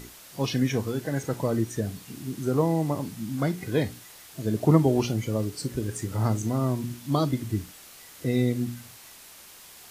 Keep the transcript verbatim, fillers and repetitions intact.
או שמישהו אחר ייכנס לקואליציה. זה לא, מה, מה יקרה? הרי לכולם ברור שהממשלה הזאת סופר יציבה, אז מה, מה הביג דיל?